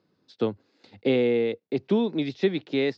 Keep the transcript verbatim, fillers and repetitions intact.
Sto. Ehm, e tu mi dicevi che